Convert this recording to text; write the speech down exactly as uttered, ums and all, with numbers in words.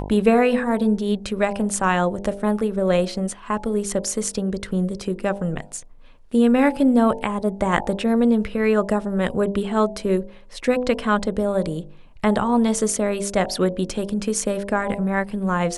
be very hard indeed to reconcile with the friendly relations happily subsisting between the two governments. The American note added that the German imperial government would be held to strict accountability, and all necessary steps would be taken to safeguard American lives